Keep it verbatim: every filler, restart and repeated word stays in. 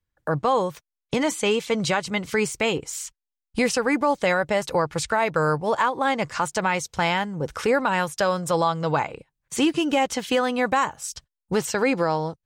or both, in a safe and judgment-free space. Your Cerebral therapist or prescriber will outline a customized plan with clear milestones along the way, so you can get to feeling your best. With Cerebral,